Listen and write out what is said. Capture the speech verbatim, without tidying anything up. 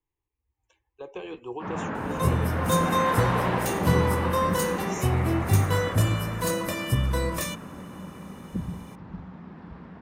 La période de rotation